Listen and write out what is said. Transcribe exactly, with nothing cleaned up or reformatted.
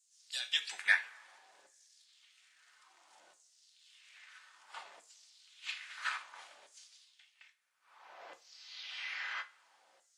và vâng phục Ngài.